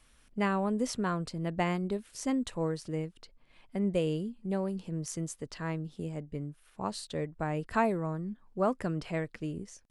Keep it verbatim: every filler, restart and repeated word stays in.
Now on this mountain a band of centaurs lived, and they, knowing him since the time he had been fostered by Chiron, welcomed Heracles.